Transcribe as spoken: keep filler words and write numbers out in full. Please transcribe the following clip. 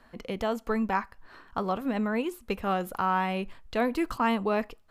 It, it does bring back a lot of memories because I don't do client work